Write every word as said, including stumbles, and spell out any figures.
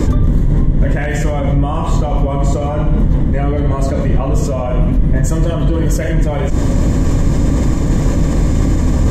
Okay, so I've masked up one side, now I'm going to mask up the other side, and sometimes doing the second side is